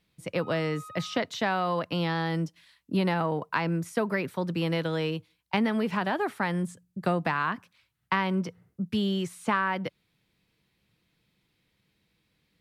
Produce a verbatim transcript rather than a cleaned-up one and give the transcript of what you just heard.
It was a shit show. And, you know, I'm so grateful to be in Italy. And then we've had other friends go back and be sad